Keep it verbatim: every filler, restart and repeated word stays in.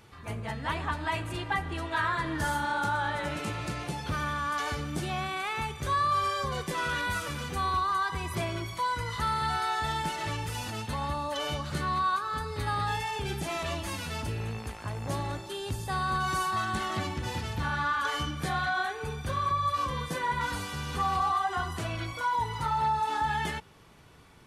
人人禮行勵志不掉眼淚。行夜高崗，我哋乘風去，無限旅程，愉快和結隊。行盡高牆，破浪乘風去。